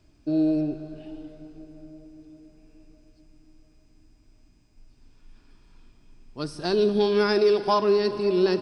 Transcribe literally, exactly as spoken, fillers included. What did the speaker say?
واسألهم عن القرية التي